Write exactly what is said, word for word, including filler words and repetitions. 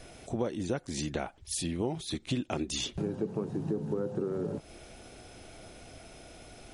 Kouba Isaac Zida, suivant ce qu'il en dit. J'ai été consulté pour être